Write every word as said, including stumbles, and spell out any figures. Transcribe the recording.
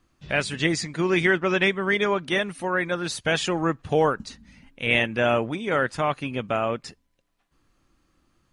Pastor Jason Cooley here with Brother Nate Marino again for another special report. And uh, we are talking about